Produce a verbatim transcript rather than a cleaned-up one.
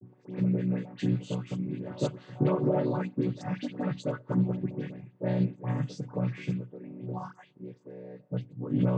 That's the question. Why?